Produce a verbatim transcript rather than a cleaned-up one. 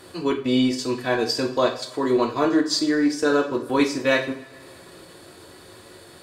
would be some kind of simplex forty-one hundred series setup with voice evacuation.